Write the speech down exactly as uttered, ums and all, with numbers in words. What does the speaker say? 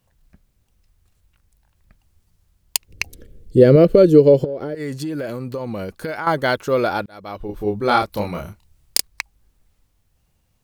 Yameƒedzoxɔxɔ ayi dzi le ŋdɔ me ke agatrɔ le aɖabaƒoƒo blaetɔ̃ me.